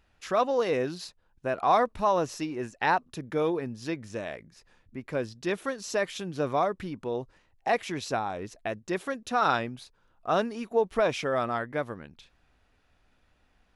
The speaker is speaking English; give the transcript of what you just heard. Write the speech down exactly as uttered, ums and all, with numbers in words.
Trouble is that our policy is apt to go in zigzags because different sections of our people exercise at different times unequal pressure on our government.